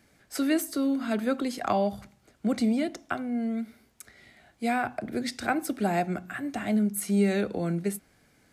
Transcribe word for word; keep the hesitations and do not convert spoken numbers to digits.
So wirst du halt wirklich auch motiviert, am, ja, wirklich dran zu bleiben an deinem Ziel und wirst